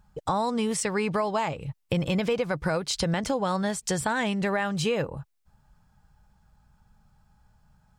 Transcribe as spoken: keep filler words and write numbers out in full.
All new Cerebral Way, an innovative approach to mental wellness designed around you.